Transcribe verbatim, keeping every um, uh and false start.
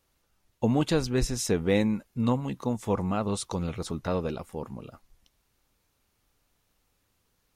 O muchas veces se ven no muy conformados con el resultado de la fórmula.